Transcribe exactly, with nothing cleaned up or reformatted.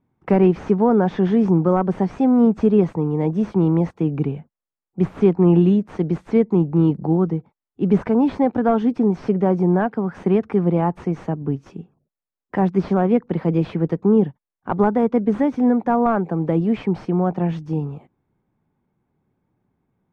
Скорее всего, наша жизнь была бы совсем неинтересной, не найдись в ней место игре. Бесцветные лица, бесцветные дни и годы и бесконечная продолжительность всегда одинаковых с редкой вариацией событий. Каждый человек, приходящий в этот мир, обладает обязательным талантом, дающимся ему от рождения.